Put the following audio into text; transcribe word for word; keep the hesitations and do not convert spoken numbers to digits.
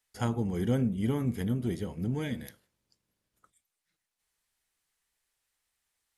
사고 뭐 이런 이런 개념도 이제 없는 모양이네요.